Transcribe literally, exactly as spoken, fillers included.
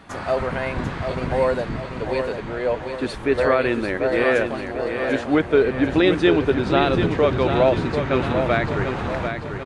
overhang any more than the width of the grill. Just fits right in there. Yeah. yeah. Just with the, it blends in with the design of the truck overall since it comes from the factory.